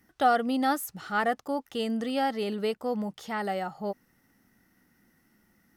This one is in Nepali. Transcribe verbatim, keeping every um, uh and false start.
टर्मिनस भारतको केन्द्रीय रेलवेको मुख्यालय हो।